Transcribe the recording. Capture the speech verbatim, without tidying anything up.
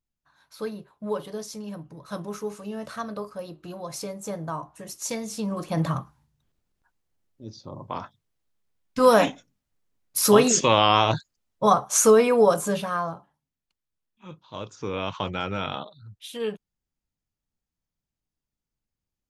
所以我觉得心里很不很不舒服，因为他们都可以比我先见到，就是先进入天堂。太扯了吧，对，所好扯以啊，我所以我自杀了。好扯啊，好难啊。是